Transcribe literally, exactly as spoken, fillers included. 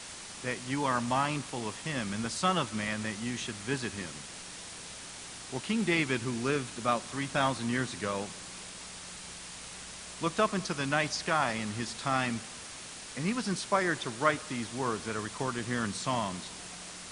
that you are mindful of him, and the Son of Man, that you should visit him. Well, King David, who lived about three thousand years ago, looked up into the night sky in his time, and he was inspired to write these words that are recorded here in Psalms.